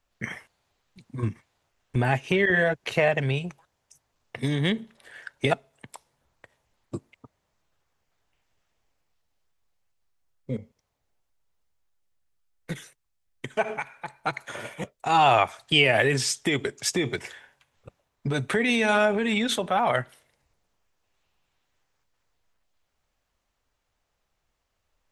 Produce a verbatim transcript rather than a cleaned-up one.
Mm. My Hero Academy. Mm-hmm. Yep. Mm. Oh, yeah, it's stupid, stupid, but pretty, uh, pretty useful power.